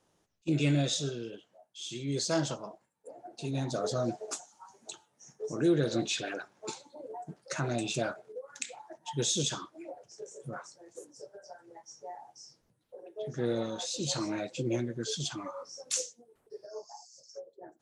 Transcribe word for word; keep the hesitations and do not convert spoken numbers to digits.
今天呢是十一月三十号，今天早上我六点钟起来了，看了一下这个市场，对吧？这个市场呢，今天这个市场啊，